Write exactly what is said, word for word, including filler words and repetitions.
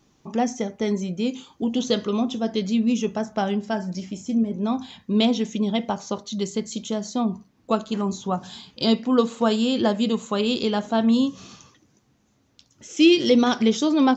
en place certaines idées ou tout simplement tu vas te dire oui, je passe par une phase difficile maintenant, mais je finirai par sortir de cette situation, quoi qu'il en soit. Et pour le foyer, la vie de foyer et la famille, si les, les choses ne marchent